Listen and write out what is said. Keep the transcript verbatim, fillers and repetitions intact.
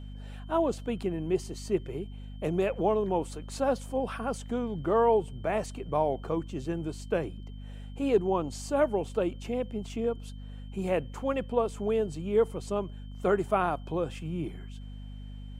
I was speaking in Mississippi and met one of the most successful high school girls basketball coaches in the state. He had won several state championships. He had twenty plus wins a year for some thirty-five plus years.